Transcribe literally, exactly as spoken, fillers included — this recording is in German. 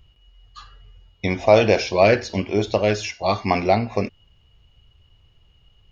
Im Fall der Schweiz und Österreichs sprach man lang von